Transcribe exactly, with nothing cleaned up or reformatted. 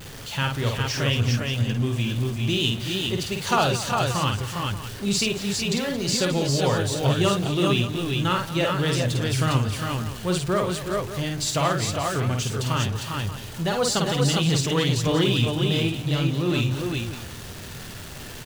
DiCaprio portraying him in the movie Being, it's because of the front. You see, you see, during the Civil Wars, a young Louis, not yet risen to the throne, was broke and starving for much of the time. That was something many historians believe made young Louis